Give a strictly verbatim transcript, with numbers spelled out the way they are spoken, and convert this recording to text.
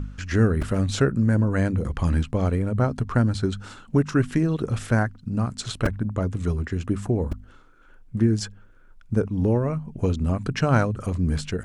The jury found certain memoranda upon his body and about the premises which revealed a fact not suspected by the villagers before, viz., that Laura was not the child of Mister